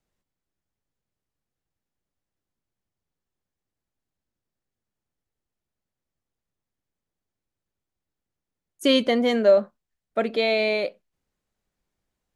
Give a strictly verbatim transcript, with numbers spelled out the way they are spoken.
Sí, te entiendo, porque